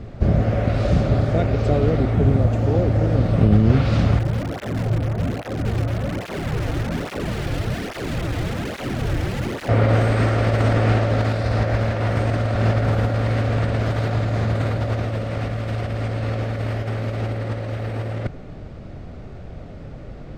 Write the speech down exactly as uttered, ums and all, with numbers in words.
In fact, it's already pretty much full, isn't it? Mm-hmm.